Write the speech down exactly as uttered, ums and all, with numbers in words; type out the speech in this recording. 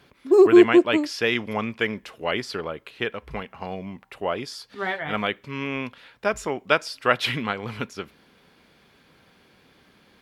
where they might like say one thing twice or like hit a point home twice. Right, right. And I'm like, hmm, that's a, that's stretching my limits of